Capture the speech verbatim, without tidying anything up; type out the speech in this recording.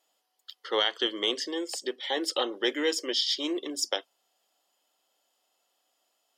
Proactive maintenance depends on rigorous machine inspection.